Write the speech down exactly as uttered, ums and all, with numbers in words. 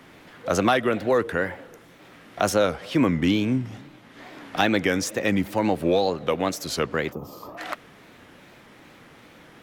As a migrant worker, as a human being, I'm against any form of wall that wants to separate us.